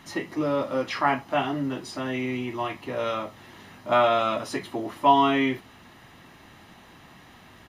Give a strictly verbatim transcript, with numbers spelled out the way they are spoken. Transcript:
particular uh, trad pattern, let's say like uh, uh, a six four five,